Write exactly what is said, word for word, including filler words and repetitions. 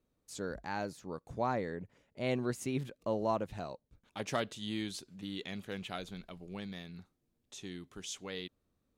as required and received a lot of help. I tried to use the enfranchisement of women to persuade